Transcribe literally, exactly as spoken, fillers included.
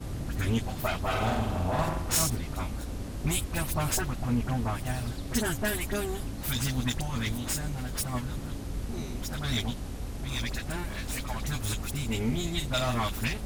Rien pour faire peur, sans de les prendre. Mais quand vous pensez à votre premier compte bancaire, tu sais, dans le temps à l'école, vous faisiez vos dépôts avec vos scènes dans la petite enveloppe. Hum, c'était bien bon. Mais avec le temps, ce compte-là vous a coûté des milliers de dollars en frais,